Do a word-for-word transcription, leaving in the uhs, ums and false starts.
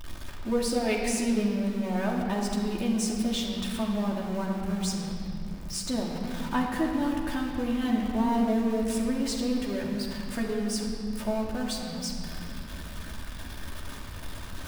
were so exceedingly narrow as to be insufficient for more than one person. Still, I could not comprehend why there were three staterooms for these four persons.